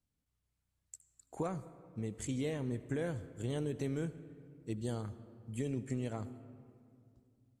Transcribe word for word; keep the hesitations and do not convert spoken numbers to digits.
Quoi? Mes prières, mes pleurs, rien ne t'émeut? Eh bien, Dieu nous punira.